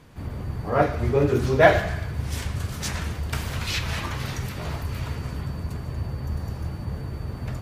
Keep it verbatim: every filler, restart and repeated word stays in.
All right, we're going to do that.